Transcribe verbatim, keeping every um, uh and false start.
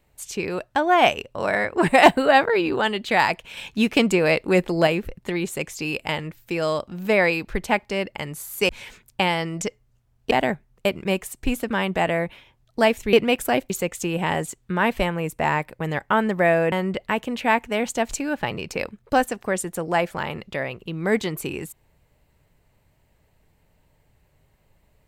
to L A or whoever you want to track, you can do it with Life three sixty and feel very protected and safe and better. It makes peace of mind better. Life three, it makes Life three sixty has my family's back when they're on the road, and I can track their stuff too if I need to. Plus, of course, it's a lifeline during emergencies.